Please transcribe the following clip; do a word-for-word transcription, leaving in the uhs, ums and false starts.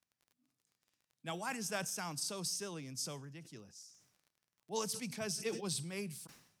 Now, why does that sound so silly and so ridiculous? Well, it's because it was made for